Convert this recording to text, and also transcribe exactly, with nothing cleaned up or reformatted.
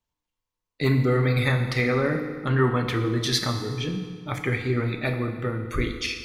In Birmingham, Taylor underwent a religious conversion after hearing Edward Byrne preach.